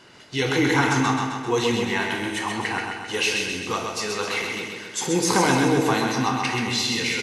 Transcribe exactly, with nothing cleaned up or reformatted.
也可以看出呢，国际泳联对于全国产也是一个极大的肯定。从侧面能够反映出呢，陈芋汐也是